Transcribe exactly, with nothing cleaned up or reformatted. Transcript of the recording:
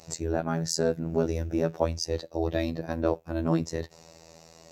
until let my servant William be appointed, ordained, and, and anointed.